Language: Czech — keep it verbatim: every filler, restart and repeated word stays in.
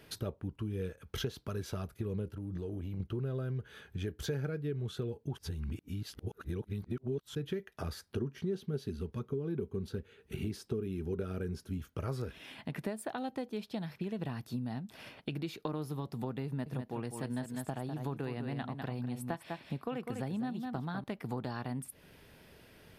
Sta putuje přes padesát kilometrů dlouhým tunelem, že přehradě muselo uceň jíst odseček a stručně jsme si zopakovali dokonce historii vodárenství v Praze. K té se ale teď ještě na chvíli vrátíme. I když o rozvod vody v metropoli se dnes starají vodojemy na okraji města, několik zajímavých památek vodárenství